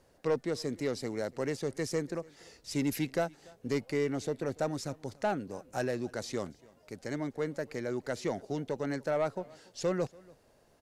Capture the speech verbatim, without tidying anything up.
propio sentido de seguridad. Por eso este centro significa de que nosotros estamos apostando a la educación, que tenemos en cuenta que la educación junto con el trabajo son los